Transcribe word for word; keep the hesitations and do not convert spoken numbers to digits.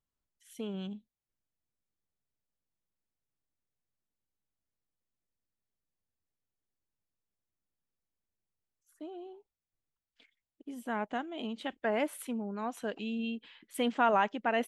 Sim. Sim. Exatamente, é péssimo, nossa, e sem falar que parece